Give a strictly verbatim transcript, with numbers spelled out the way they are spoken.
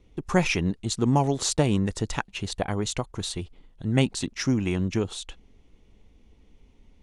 Depression is the moral stain that attaches to aristocracy and makes it truly unjust.